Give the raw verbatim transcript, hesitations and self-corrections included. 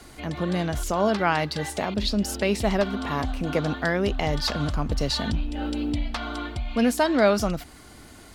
and putting in a solid ride to establish some space ahead of the pack can give an early edge in the competition. When the sun rose on the